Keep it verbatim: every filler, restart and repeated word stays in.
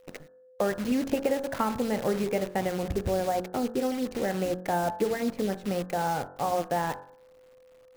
Or do you take it as a compliment, or do you get offended when people are like, oh, you don't need to wear makeup, you're wearing too much makeup, all of that?